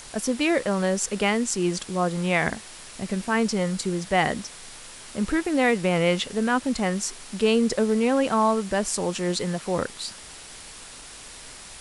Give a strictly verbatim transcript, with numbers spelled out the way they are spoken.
A severe illness again seized Laudonnière, and confined him to his bed. Improving their advantage, the malcontents gained over nearly all the best soldiers in the fort.